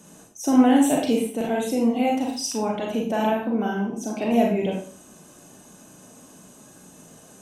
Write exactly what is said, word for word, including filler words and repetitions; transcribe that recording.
Sommarens artister har i synnerhet haft svårt att hitta arrangemang som kan erbjuda